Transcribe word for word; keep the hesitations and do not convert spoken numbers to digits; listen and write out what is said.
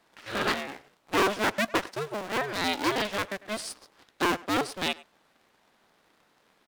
Et je vois pas partout quand même, elle, elle joue un peu plus dans Boss, mais